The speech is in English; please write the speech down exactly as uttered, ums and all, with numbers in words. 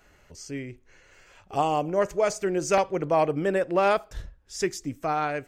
We'll see. Um, Northwestern is up with about a minute left, sixty-five